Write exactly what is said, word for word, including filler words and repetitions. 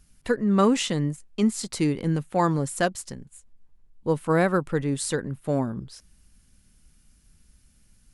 Certain motions institute in the formless substance will forever produce certain forms.